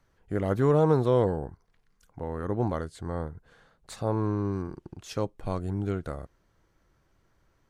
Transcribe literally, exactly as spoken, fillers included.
이게 라디오를 하면서 뭐 여러 번 말했지만 참 취업하기 힘들다,